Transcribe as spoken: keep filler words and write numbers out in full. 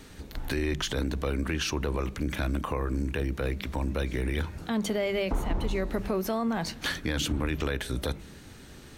They extend the boundaries so development can occur in Derrybeg, Gibbonbeg area. And today they accepted your proposal on that? Yes, I'm very delighted that